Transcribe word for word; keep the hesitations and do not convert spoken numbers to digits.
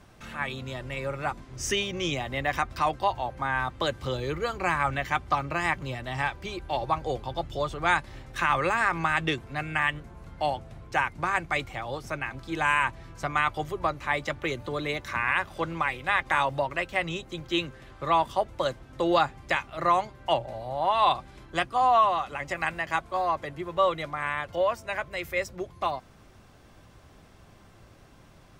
ไทยเนี่ยในระดับซีเนียร์เนี่ยนะครับเขาก็ออกมาเปิดเผยเรื่องราวนะครับตอนแรกเนี่ยนะฮะพี่อ๋อวังโอ่งเขาก็โพสต์ไว้ว่าข่าวล่ามาดึกนานๆออกจากบ้านไปแถวสนามกีฬาสมาคมฟุตบอลไทยจะเปลี่ยนตัวเลขาคนใหม่หน้าเก่าบอกได้แค่นี้จริงๆรอเขาเปิดตัวจะร้องอ๋อแล้วก็หลังจากนั้นนะครับก็เป็นพี่บับเบิ้ลเนี่ยมาโพสต์นะครับใน Facebook ต่อ